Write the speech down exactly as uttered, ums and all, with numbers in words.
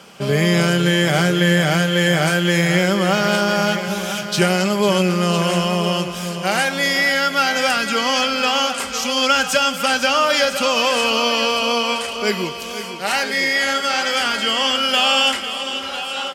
Ali Ali Ali Ali Ali من جلب الله علی من وجه الله صورتم فدای تو بگو علی من وجه الله